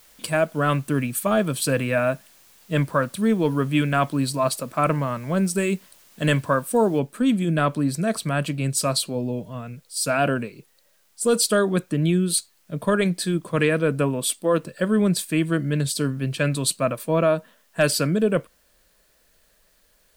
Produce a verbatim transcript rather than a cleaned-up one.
cap round thirty-five of Serie A. In part three, we'll review Napoli's loss to Parma on Wednesday, and in part four, we'll preview Napoli's next match against Sassuolo on Saturday. So let's start with the news. According to Corriere dello Sport, everyone's favorite minister Vincenzo Spadafora has submitted a